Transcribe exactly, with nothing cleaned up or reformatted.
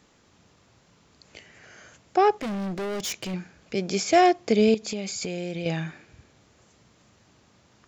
папины дочки пятьдесят третья серия